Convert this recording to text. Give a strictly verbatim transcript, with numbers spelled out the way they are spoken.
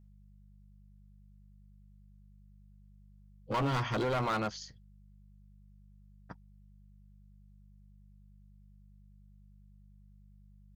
وانا هحللها مع نفسي.